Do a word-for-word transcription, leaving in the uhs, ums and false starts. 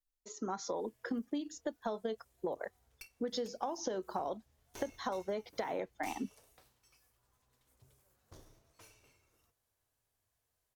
This muscle completes the pelvic floor, which is also called the pelvic diaphragm.